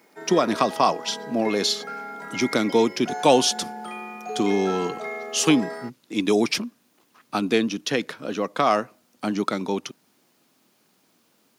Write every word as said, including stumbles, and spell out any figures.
two and a half hours, more or less. You can go to the coast to swim in the ocean, and then you take your car and you can go to